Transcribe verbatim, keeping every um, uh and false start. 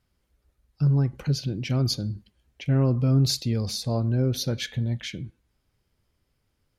Unlike President Johnson, General Bonesteel saw no such connection.